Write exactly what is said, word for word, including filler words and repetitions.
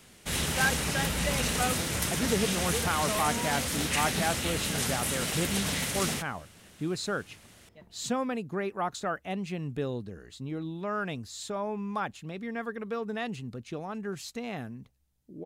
Guys, thanks, folks. I do the Hidden Horsepower podcast for you podcast listeners out there. Hidden Horsepower. Do a search. So many great Rockstar engine builders, and you're learning so much. Maybe you're never going to build an engine, but you'll understand